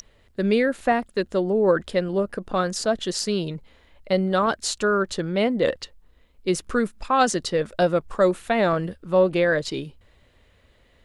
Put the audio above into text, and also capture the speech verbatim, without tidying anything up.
The mere fact that the Lord can look upon such a scene and not stir to mend it is proof positive of a profound vulgarity.